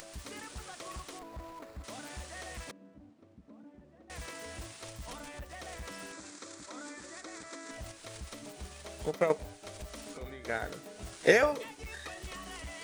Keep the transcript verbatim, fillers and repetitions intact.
Comprar o. Tô ligado. Eu